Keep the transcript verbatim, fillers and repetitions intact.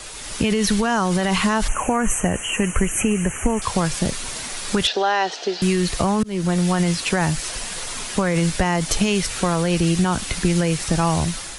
It is well that a half corset should precede the full corset, which last is used only when one is dressed, for it is bad taste for a lady not to be laced at all.